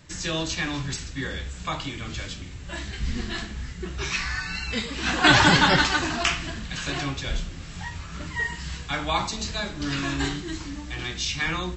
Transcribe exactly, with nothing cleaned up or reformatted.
Still channel her spirit. Fuck you, don't judge me. I said, don't judge me. I walked into that room and I channeled